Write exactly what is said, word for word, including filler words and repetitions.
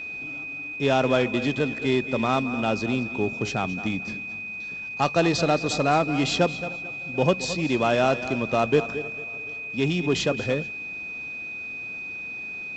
A R Y digital के तमाम नाजरीन को खुशामदीद। आका अलैहिस्सलातु वस्सलाम ये शब बहुत सी रिवायात के मुताबिक यही वो शब है